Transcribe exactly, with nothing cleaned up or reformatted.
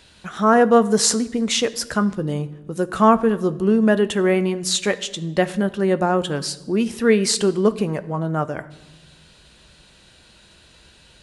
High above the sleeping ship's company, with the carpet of the blue Mediterranean stretched indefinitely about us, we three stood looking at one another.